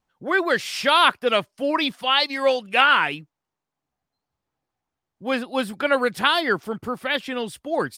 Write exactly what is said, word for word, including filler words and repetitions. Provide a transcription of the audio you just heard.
We were shocked that a forty-five-year-old guy was, was going to retire from professional sports.